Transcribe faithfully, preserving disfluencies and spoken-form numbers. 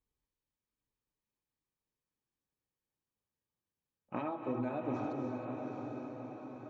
Ah, pues nada, pues